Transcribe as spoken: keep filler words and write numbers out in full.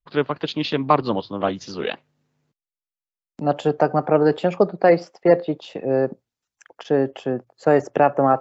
który faktycznie się bardzo mocno realizuje. Znaczy tak naprawdę ciężko tutaj stwierdzić, czy, czy co jest prawdą, a